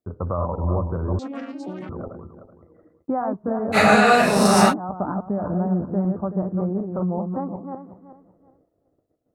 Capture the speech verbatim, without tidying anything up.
about what that is. Yeah, so um, but Abby at the moment doing project lead for Morphic.